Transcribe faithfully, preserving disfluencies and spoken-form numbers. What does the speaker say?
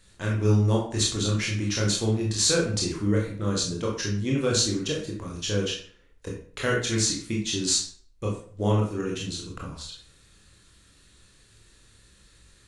And will not this presumption be transformed into certainty if we recognize in the doctrine universally rejected by the Church the characteristic features of one of the religions of the past?